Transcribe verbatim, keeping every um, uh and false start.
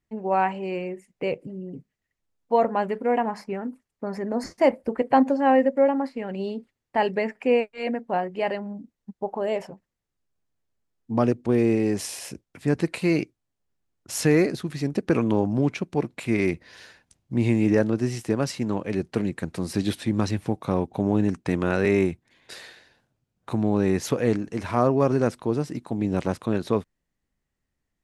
lenguajes, de mm, formas de programación. Entonces, no sé, tú qué tanto sabes de programación y tal vez que me puedas guiar en un, un poco de eso. Vale, pues fíjate que sé suficiente, pero no mucho porque mi ingeniería no es de sistemas, sino electrónica. Entonces yo estoy más enfocado como en el tema de, como de eso, el, el hardware de las cosas y combinarlas con el software.